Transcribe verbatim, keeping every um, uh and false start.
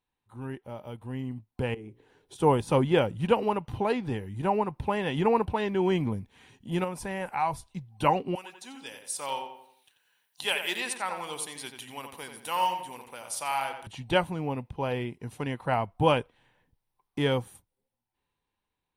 Green, uh, a Green Bay story. So yeah, you don't want to play there. You don't want to play in that. You don't want to play in New England. You know what I'm saying? I you don't want to do that. So yeah, it is kind of one of those things that do you want to play in the dome? Do you want to play outside? But you definitely want to play in front of your crowd. But if